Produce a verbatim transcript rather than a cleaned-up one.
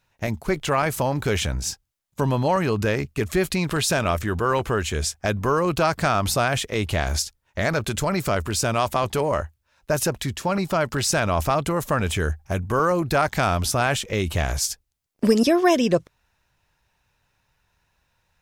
and quick-dry foam cushions. For Memorial Day, get fifteen percent off your Burrow purchase at burrow.com slash ACAST and up to twenty-five percent off outdoor. That's up to twenty-five percent off outdoor furniture at burrow.com slash ACAST. When you're ready to